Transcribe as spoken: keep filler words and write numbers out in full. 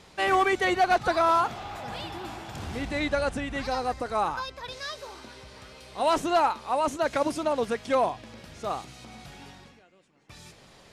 面を見ていなかったか。見ていたがついていかなかったか。合わすな合わすなカブスナの絶叫。さあ